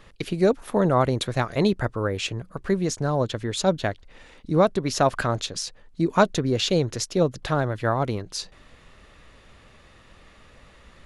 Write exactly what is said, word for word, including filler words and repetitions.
If you go before an audience without any preparation or previous knowledge of your subject, you ought to be self-conscious. You ought to be ashamed to steal the time of your audience.